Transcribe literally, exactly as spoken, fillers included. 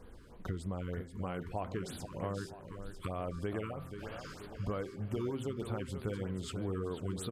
because my my pockets aren't uh, big enough. But those are the types of things where when